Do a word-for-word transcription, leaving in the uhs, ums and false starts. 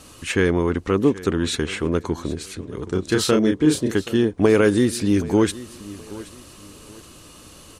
включаемого репродуктора, висящего на кухонной стене. Вот это те самые песни, какие мои родители, их гость